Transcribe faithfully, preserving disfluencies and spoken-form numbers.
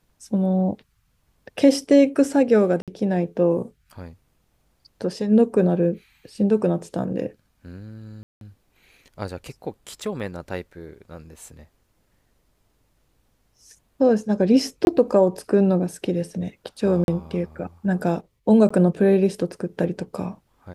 その、消していく作業ができないと、はい。ちょっとしんどくなる、しんどくなってたんで、うーん。あ、じゃあ結構几帳面なタイプなんですね。そうです。なんかリストとかを作るのが好きですね。几帳面っていうか、あなんか音楽のプレイリスト作ったりとか。